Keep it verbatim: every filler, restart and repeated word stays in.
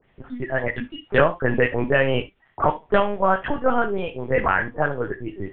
굉장히 걱정과 초조함이 굉장히 많다는 걸 느낄 수 있어요.